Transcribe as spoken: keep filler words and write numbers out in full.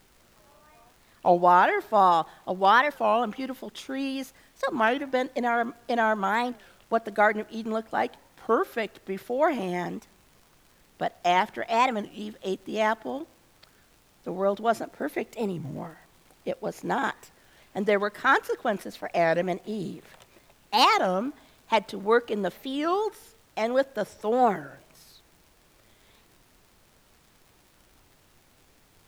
A waterfall, a waterfall and beautiful trees. So it might have been in our in our mind what the Garden of Eden looked like, perfect beforehand. But after Adam and Eve ate the apple, the world wasn't perfect anymore. It was not. And there were consequences for Adam and Eve. Adam had to work in the fields and with the thorns.